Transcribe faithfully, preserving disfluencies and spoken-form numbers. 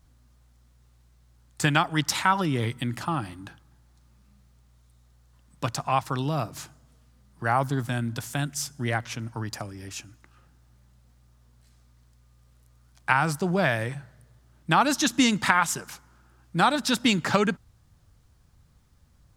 to not retaliate in kind, but to offer love rather than defense, reaction, or retaliation. As the way, not as just being passive, not as just being codependent,